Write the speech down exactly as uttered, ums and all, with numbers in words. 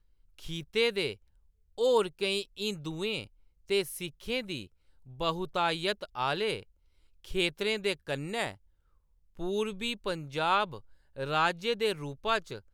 खित्ते दे होर केईं हिंदुएं ते सिखें दी बहुतायत आह्‌ले खेतरें दे कन्नै पूरबी पंजाब राज्य दे रूपा च